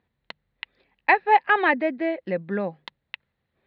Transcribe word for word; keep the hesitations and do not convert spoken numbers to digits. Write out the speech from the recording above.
Eƒe amadede le blɔ.